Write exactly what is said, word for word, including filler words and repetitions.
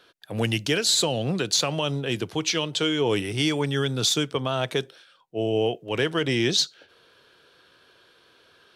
And when you get a song that someone either puts you onto or you hear when you're in the supermarket or whatever it is,